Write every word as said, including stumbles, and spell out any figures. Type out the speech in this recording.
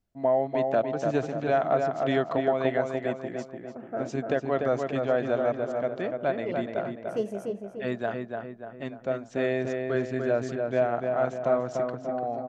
como a vomitar, pues ella siempre ha ha sufrido como de gastritis. No sé si te acuerdas que yo a ella la rescaté, la negrita, Sí, sí, sí, sí, sí. ella. Entonces, pues ella siempre ha, ha estado así como